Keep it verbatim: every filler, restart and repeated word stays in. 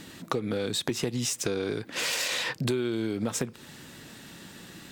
comme spécialiste de Marcel